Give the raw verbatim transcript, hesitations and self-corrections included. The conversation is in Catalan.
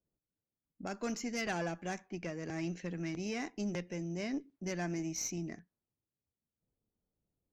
Va considerar la pràctica de la infermeria independent de la medicina.